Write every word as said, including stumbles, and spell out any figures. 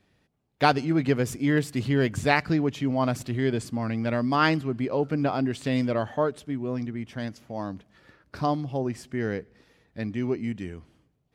God, that you would give us ears to hear exactly what you want us to hear this morning, that our minds would be open to understanding, that our hearts be willing to be transformed. Come, Holy Spirit, and do what you do.